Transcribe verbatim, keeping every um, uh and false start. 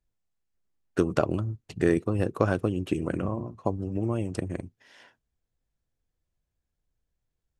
tường tận á, thì có thể có thể có những chuyện bạn đó không muốn nói em chẳng hạn.